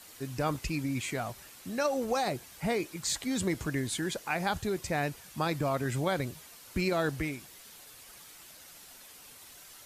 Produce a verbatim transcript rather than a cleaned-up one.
the dumb T V show. No way. Hey, excuse me, producers. I have to attend my daughter's wedding. B R B.